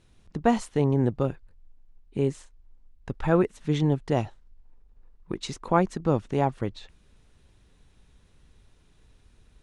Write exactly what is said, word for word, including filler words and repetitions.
The best thing in the book is the poet's vision of death, which is quite above the average.